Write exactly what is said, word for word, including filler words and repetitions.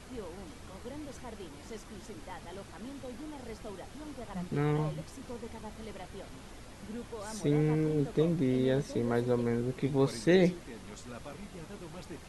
Espacio único, grandes jardines, exclusividad, alojamiento y una restauración que garantizará Não. el éxito de cada celebración. Grupo Amorada. Sim, entendi, assim, mais ou menos o que você